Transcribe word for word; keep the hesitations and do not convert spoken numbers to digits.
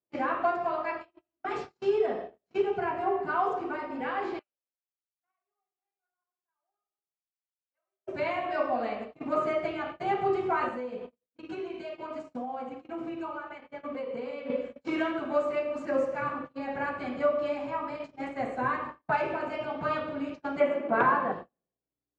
tirar, pode colocar aqui, mas tira. Tira para ver o caos que vai virar, gente. Espero, meu colega, que você tenha tempo de fazer e que lhe dê condições e que não ficam lá metendo bedelho, tirando você com seus carros, que é para atender o que é realmente necessário, para ir fazer campanha política antecipada.